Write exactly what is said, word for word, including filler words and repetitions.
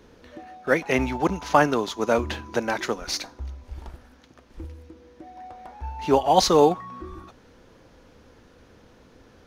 Right, and you wouldn't find those without the naturalist. He will also